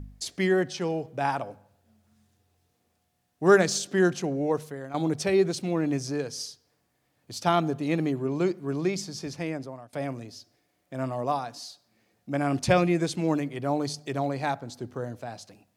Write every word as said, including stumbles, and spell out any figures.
spiritual battle. We're in a spiritual warfare. And I want to tell you this morning is this. It's time that the enemy rele- releases his hands on our families and on our lives. Man, I'm telling you this morning, it only, it only happens through prayer and fasting.